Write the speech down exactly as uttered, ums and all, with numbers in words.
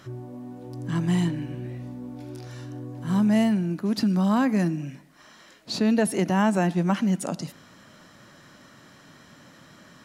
Amen. Amen. Guten Morgen. Schön, dass ihr da seid. Wir machen jetzt auch die